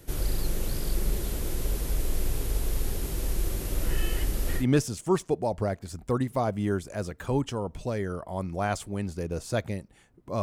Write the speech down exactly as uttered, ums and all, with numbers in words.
He missed his first football practice in thirty-five years as a coach or a player on last Wednesday, the second